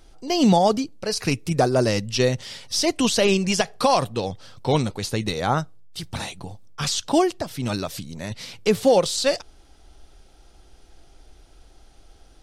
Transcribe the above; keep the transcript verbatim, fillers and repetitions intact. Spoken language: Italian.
nei modi prescritti dalla legge. Se tu sei in disaccordo con questa idea, ti prego, ascolta fino alla fine e forse